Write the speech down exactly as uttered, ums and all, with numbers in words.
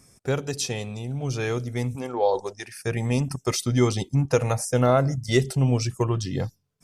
Per decenni il museo divenne luogo di riferimento per studiosi internazionali di etnomusicologia.